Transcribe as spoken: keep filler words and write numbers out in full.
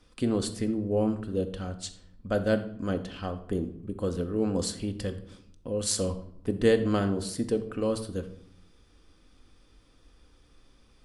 skin was still warm to the touch, but that might have been because the room was heated. Also, the dead man was seated close to the